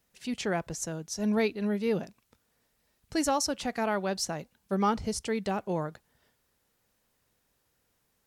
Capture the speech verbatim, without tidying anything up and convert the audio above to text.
future episodes and rate and review it. Please also check out our website, vermont history dot org.